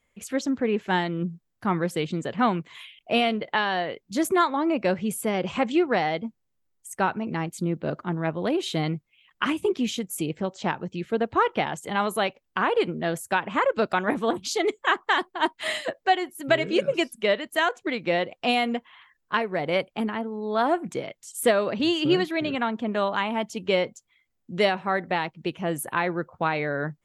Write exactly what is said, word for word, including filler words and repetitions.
makes for some pretty fun conversations at home. And uh, just not long ago, he said, have you read Scott McKnight's new book on Revelation? I think you should see if he'll chat with you for the podcast. And I was like, I didn't know Scott had a book on Revelation, but it's, but yes. if you think it's good, it sounds pretty good. And I read it and I loved it. So he, he was reading it on Kindle. I had to get the hardback because I require